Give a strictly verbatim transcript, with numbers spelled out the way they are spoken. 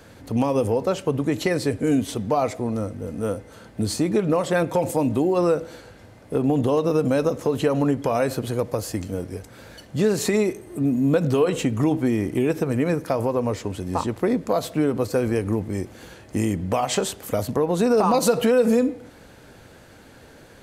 të madhe votash, po duke qenë se hynë së bashku në, në, në sigël, nështë janë konfondu edhe mundohet edhe Meta të thotë që jam unë i pari, sepse ka pas siglin e tje. Gjithësi, mendoj që grupi i rithemenimit ka vota më shumë se gjithë Shqipëri, pas tyre pas të vje grupi i Bashës, flasën për opozitë, dhe mas atyre dhim